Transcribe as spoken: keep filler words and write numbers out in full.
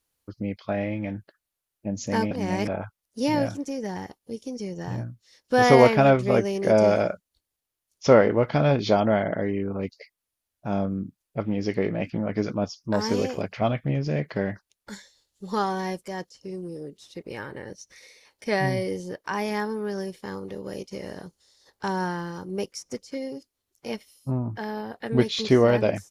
with me playing and and singing and Okay. uh Yeah, we yeah, can do that. We can do that. yeah. But So what I kind would of like really need to. uh sorry, what kind of genre are you like um of music are you making? Like is it much mostly like I, electronic music or well, I've got two moods to be honest, Hmm, because I haven't really found a way to uh mix the two, if hmm. uh I'm Which making two are they? sense.